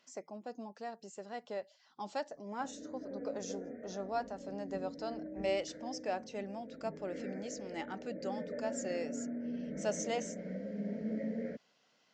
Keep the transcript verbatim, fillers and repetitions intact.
C'est complètement clair. Puis c'est vrai que, en fait, moi, je trouve, donc, je, je vois ta fenêtre d'Everton, mais je pense qu'actuellement, en tout cas, pour le féminisme, on est un peu dedans. En tout cas, c'est, c'est- ça se laisse